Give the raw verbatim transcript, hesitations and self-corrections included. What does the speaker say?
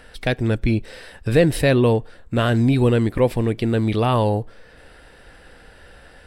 κάτι να πει, δεν θέλω να ανοίγω ένα μικρόφωνο και να μιλάω